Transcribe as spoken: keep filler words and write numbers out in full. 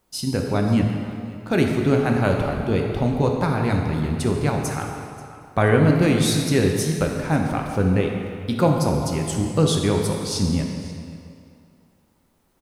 新的观念。克里夫顿和他的团队通过大量的研究调查，把人们对于世界的基本看法分类，一共总结出二十六种信念。